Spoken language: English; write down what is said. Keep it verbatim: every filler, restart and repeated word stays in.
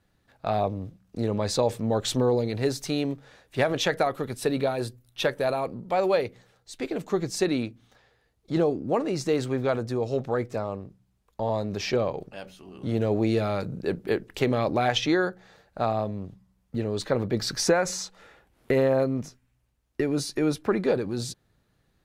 Um, you know, myself and Mark Smerling and his team. If you haven't checked out Crooked City, guys, check that out. By the way, speaking of Crooked City, you know, one of these days we've got to do a whole breakdown on the show. Absolutely. You know, we uh, it, it came out last year. Um, you know, it was kind of a big success, and it was it was pretty good. It was